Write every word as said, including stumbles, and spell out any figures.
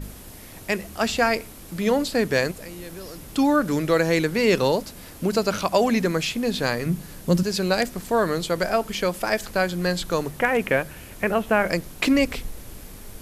En als jij Beyoncé bent en je wil een tour doen door de hele wereld, moet dat een geoliede machine zijn. Want het is een live performance waarbij elke show vijftigduizend mensen komen kijken. En als daar een knik